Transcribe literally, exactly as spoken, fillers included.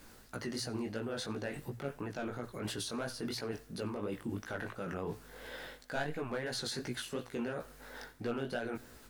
अतिथि सङ्घीय दनुवार सामुदायिक उपप्रमुख नेता लेखक अंशु समाजसेवी समेत जम्मा भएको उद्घाटन गरेर हो। कार्यक्रम महिला सशक्तिकरण स्रोत केन्द्र दनुवार जागरण